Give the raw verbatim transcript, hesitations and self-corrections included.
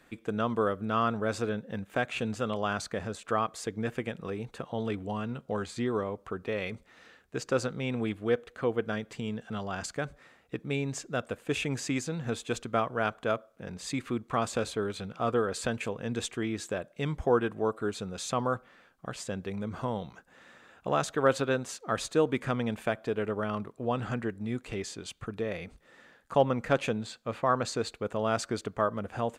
The number of non-resident infections in Alaska has dropped significantly to only one or zero per day. This doesn't mean we've whipped COVID nineteen in Alaska. It means that the fishing season has just about wrapped up, and seafood processors and other essential industries that imported workers in the summer are sending them home. Alaska residents are still becoming infected at around one hundred new cases per day. Coleman Cutchins, a pharmacist with Alaska's Department of Health,